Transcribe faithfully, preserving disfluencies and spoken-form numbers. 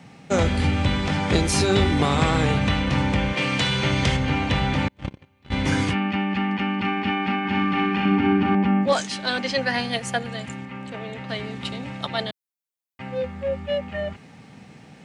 Look into mine. Watch an audition for Hey Hey It's Saturday. Do you want me to play you a tune? Up my nose.